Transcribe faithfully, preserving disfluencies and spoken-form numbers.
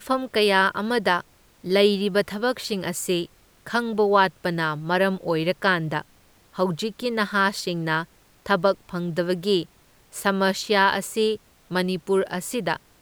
ꯃꯐꯝ ꯀꯌꯥ ꯑꯃꯗ ꯂꯩꯔꯤꯕ ꯊꯕꯛꯁꯤꯡ ꯑꯁꯤ ꯈꯪꯕ ꯋꯥꯠꯄꯅ ꯃꯔꯝ ꯑꯣꯏꯔꯀꯥꯟꯗ ꯍꯧꯖꯤꯛꯀꯤ ꯅꯍꯥꯁꯤꯡꯅ ꯊꯕꯛ ꯐꯪꯗꯕꯒꯤ ꯁꯃꯁ꯭ꯌꯥ ꯑꯁꯤ ꯃꯅꯤꯄꯨꯔ ꯑꯁꯤꯗ